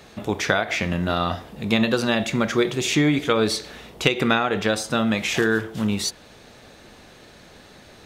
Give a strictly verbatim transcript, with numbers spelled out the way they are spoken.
Full traction, and uh, again, it doesn't add too much weight to the shoe. You could always take them out, adjust them, make sure when you